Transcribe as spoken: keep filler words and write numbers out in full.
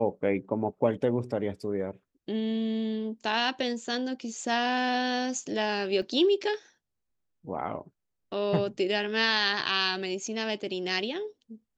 Ok, ¿como cuál te gustaría estudiar? Mm, estaba pensando quizás la bioquímica Wow. o tirarme a, a medicina veterinaria.